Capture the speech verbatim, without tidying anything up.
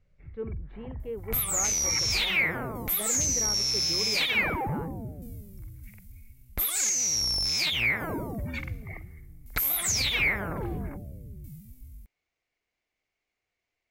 மற்றும் zeal K உஸ் பார் போன்ற தர்மேந்திராவுக்கு ஜோடியாக நடித்தார்.